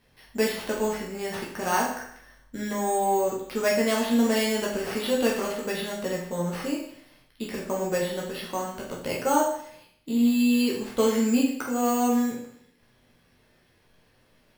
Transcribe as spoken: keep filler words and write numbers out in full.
Беше такова в единия си крак, но човека нямаше намерение да пресича, той просто беше на телефона си и крака му беше на пешеходната пътека. И в този миг ам,